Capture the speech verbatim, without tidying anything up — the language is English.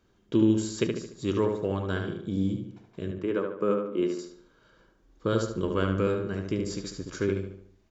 two six zero four nine E and date of birth is first November nineteen sixty-three.